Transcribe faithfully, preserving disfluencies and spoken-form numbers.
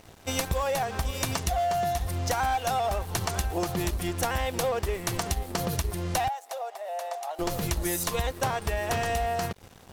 You go Yankee, Jalo, oh baby, time no day. Let's go there. I know you wait to enter there.